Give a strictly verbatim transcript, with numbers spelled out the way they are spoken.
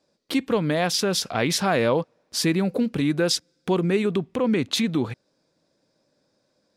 que promessas a Israel seriam cumpridas por meio do prometido rei.